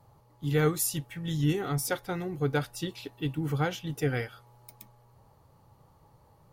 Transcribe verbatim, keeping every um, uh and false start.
Il a aussi publié un certain nombre d'articles et d'ouvrages littéraires.